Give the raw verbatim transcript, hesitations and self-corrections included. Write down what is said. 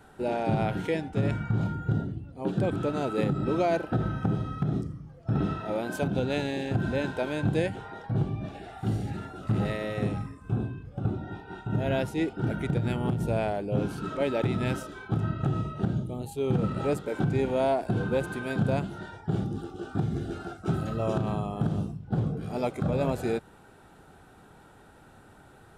la gente autóctona del lugar, avanzando le lentamente. Eh, ahora sí, aquí tenemos a los bailarines con su respectiva vestimenta, a lo, a lo que podemos identificar.